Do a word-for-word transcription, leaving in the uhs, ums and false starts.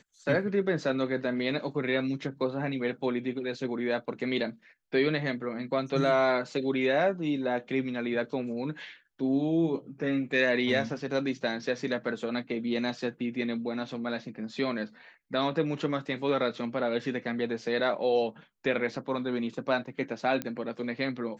¿Sabes que estoy pensando? Que también ocurrirían muchas cosas a nivel político y de seguridad, porque mira, te doy un ejemplo. En cuanto a Ujú, la seguridad y la criminalidad común, tú te enterarías ujú, a ciertas distancias si la persona que viene hacia ti tiene buenas o malas intenciones, dándote mucho más tiempo de reacción para ver si te cambias de cera o te reza por donde viniste para antes que te asalten, por darte un ejemplo.